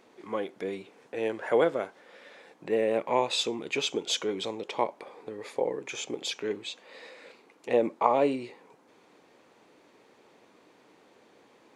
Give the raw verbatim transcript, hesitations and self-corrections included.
might be. Um, however, there are some adjustment screws on the top. There are four adjustment screws. Um, I